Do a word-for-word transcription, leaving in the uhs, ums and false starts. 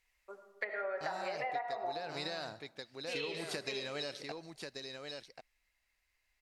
pero Ah, también era espectacular, como, mirá. ah, Espectacular. Llegó sí, mucha telenovela, sí, llegó mucha telenovela.